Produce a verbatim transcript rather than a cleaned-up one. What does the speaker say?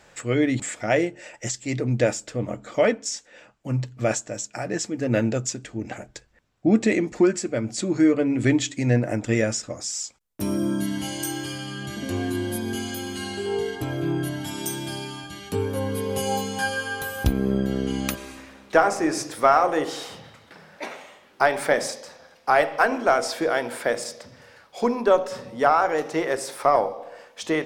fröhlich, frei. Es geht um das Turner Kreuz und was das alles miteinander zu tun hat. Gute Impulse beim Zuhören wünscht Ihnen Andreas Ross. Das ist wahrlich ein Fest, ein Anlass für ein Fest. hundert Jahre T S V steht